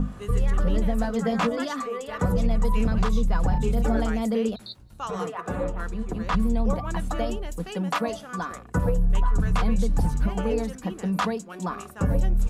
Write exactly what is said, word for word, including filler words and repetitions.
Willis and Robbers and Julia. Fucking that bitch with my boobies out. Wipe that's one like Natalia. Follow the you, you, you know that I stay with them great lines. And bitches' careers cut them break lines.